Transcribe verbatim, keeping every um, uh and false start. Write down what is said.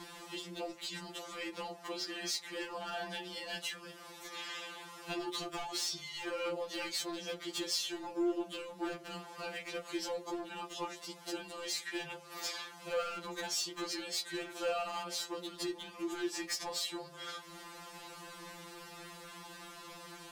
Les humains qui ont trouvé dans PostgreSQL un allié naturel. À notre part aussi, euh, en direction des applications lourdes web, avec la prise en compte de l'approche dite NoSQL. Euh, donc ainsi, PostgreSQL va soit doter de nouvelles extensions,